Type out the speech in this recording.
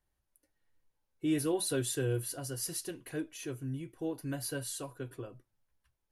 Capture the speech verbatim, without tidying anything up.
He is also serves as assistant coach of Newport Mesa Soccer Club.